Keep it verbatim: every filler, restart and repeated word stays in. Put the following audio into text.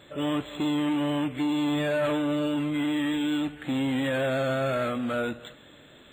يقسم بيوم القيامة